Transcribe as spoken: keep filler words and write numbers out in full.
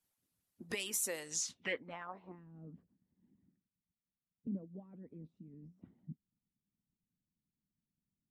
bases that now have, you know, water issues.